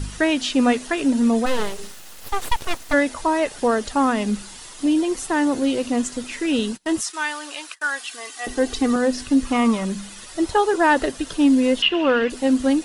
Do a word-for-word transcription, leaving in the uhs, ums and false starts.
afraid she might frighten him away. Elsa kept very quiet for a time, leaning silently against a tree and smiling encouragement at her timorous companion, until the rabbit became reassured and blinked